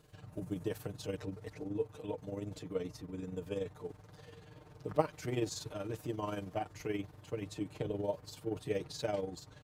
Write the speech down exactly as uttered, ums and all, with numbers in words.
will be different, so it'll it'll look a lot more integrated within the vehicle. The battery is a lithium ion battery, twenty-two kilowatts, forty-eight cells,